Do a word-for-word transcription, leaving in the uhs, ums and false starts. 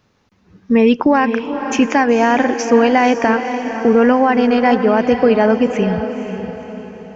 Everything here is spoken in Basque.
Medikuak txitza behar zuela-eta, urologoarenera joateko iradoki zion.